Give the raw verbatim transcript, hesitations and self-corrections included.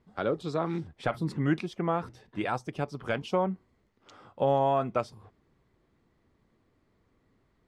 Hallo zusammen. Ich habe es uns gemütlich gemacht. Die erste Kerze brennt schon. Und das...